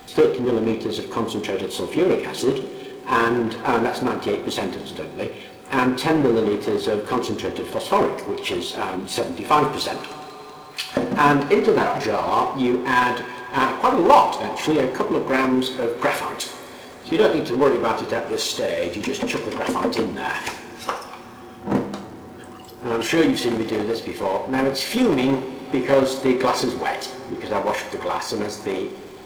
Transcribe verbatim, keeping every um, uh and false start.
thirty millimetres of concentrated sulfuric acid, and, and that's ninety-eight percent incidentally, and ten millilitres of concentrated phosphoric, which is um, seventy-five percent. And into that jar you add uh, quite a lot, actually, a couple of grams of graphite. So you don't need to worry about it at this stage, you just chuck the graphite in there. And I'm sure you've seen me do this before. Now it's fuming because the glass is wet, because I washed the glass, and as the